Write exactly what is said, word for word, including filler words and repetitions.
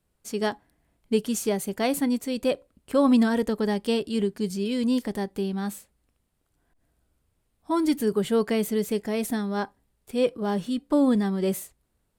私が歴史や世界遺産について興味のあるとこだけゆるく自由に語っています。本日ご紹介する世界遺産はテ・ワヒポウナムです。